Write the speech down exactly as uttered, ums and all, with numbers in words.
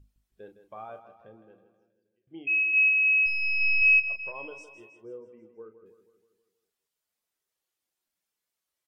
than five to ten minutes. Me, I promise it will be worth it.